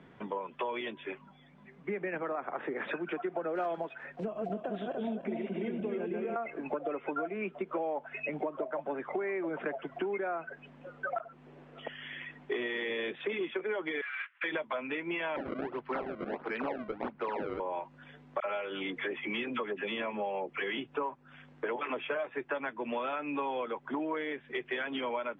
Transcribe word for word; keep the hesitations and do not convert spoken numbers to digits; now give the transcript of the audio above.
Todo bien, sí. Bien, bien, es verdad, hace, hace mucho tiempo no hablábamos. ¿No, no estás un crecimiento de la liga en cuanto a lo futbolístico, en cuanto a campos de juego, infraestructura? Eh, sí, yo creo que desde la pandemia eso fue algo que frenó un poquito para el crecimiento que teníamos previsto. Pero bueno, ya se están acomodando los clubes. Este año van a